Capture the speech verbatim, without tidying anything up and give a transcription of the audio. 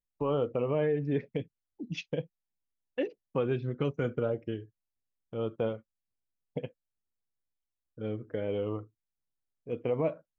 Pô, eu trabalhei de. Pô, deixa eu me concentrar aqui. Eu tá. Eu, caramba. Eu trabalho.